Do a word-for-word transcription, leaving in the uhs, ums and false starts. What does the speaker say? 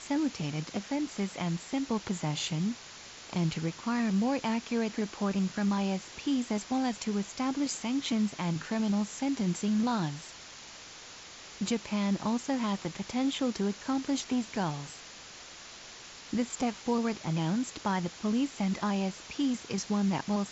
facilitated offenses and simple possession, and to require more accurate reporting from I S Ps as well as to establish sanctions and criminal sentencing laws. Japan also has the potential to accomplish these goals. The step forward announced by the police and I S Ps is one that will